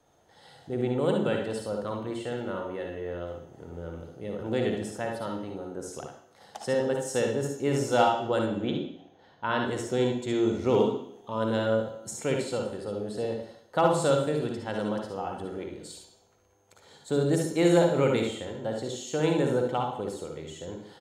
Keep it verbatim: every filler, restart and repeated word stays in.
Maybe known, but just for completion, now we are, uh, um, we are, I'm going to describe something on this slide. So let's say this is uh, one wheel and it's going to roll on a straight surface, or we say curved surface which has a much larger radius. So this is a rotation that is showing there's a clockwise rotation.